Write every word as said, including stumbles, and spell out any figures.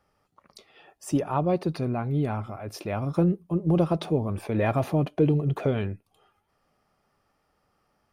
Sie arbeitete lange Jahre als Lehrerin und Moderatorin für Lehrerfortbildung in Köln.